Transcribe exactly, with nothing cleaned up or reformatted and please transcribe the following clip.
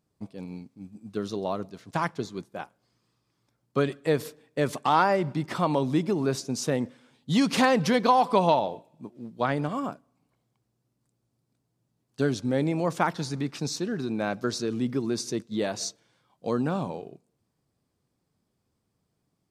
and there's a lot of different factors with that. But if if I become a legalist and saying, you can't drink alcohol, why not? There's many more factors to be considered than that versus a legalistic yes or no.